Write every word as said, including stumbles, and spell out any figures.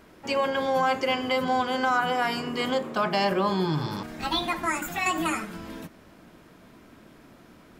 ஒன்று மூவாயிரத்தி ரெண்டு மூணு நாலு ஐந்துன்னு தொடரும்.